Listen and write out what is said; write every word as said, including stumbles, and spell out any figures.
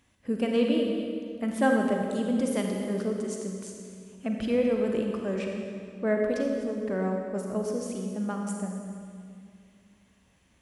Who can they be? And some of them even descended a little distance, and peered over the enclosure, where a pretty little girl was also seen amongst them.